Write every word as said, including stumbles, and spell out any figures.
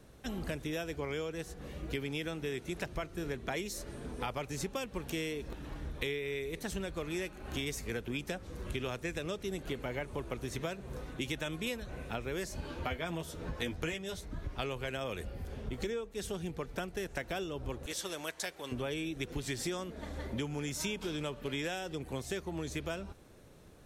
Gran cantidad de corredores que vinieron de distintas partes del país a participar, porque eh, esta es una corrida que es gratuita, que los atletas no tienen que pagar por participar y que también, al revés, pagamos en premios a los ganadores. Y creo que eso es importante destacarlo, porque eso demuestra cuando hay disposición de un municipio, de una autoridad, de un consejo municipal.